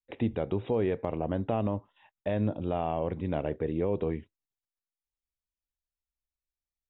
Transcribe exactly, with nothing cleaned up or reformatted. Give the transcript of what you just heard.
Elektita dufoje parlamentano en la ordinaraj periodoj.